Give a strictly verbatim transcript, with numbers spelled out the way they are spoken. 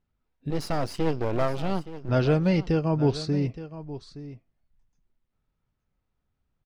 L'essentiel de l'argent n'a jamais été remboursé.